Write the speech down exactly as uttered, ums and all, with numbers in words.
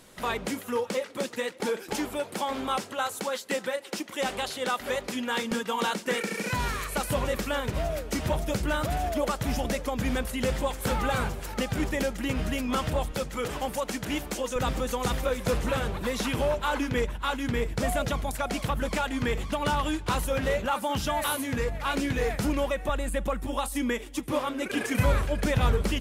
Vibe du flow et peut-être que tu veux prendre ma place, ouais j't'ai bête, je suis prêt à gâcher la fête, une haine dans la tête. Ça sort les flingues, tu portes plainte, y'aura toujours des cambus même si les portes se blindent. Les putes et le bling bling m'importe peu, envoie du bif, trop de la pesant la feuille de pleine. Les gyros allumés, allumés, les indiens pensent qu'à bicrave le calumet. Dans la rue, azelé, la vengeance annulée, annulée. Vous n'aurez pas les épaules pour assumer, tu peux ramener qui tu veux, on paiera le prix.